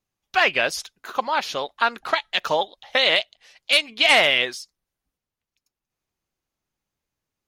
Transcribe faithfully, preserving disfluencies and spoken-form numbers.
biggest commercial and critical hit in years.